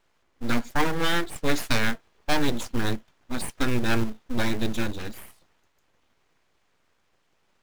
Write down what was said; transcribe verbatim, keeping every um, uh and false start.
The former Swissair arrangement was condemned by the judges.